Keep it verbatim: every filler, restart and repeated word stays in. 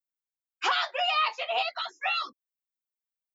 Hungry action, here goes Ruth!